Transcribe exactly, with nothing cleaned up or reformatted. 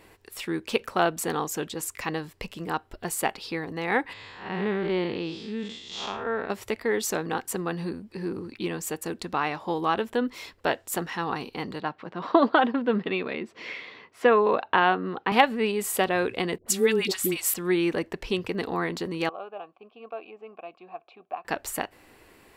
through kit clubs and also just kind of picking up a set here and there of thickers. So I'm not someone who, who, you know, sets out to buy a whole lot of them, but somehow I ended up with a whole lot of them anyways. So um, I have these set out, and it's really just these three, like the pink and the orange and the yellow, that I'm thinking about using, but I do have two backup sets.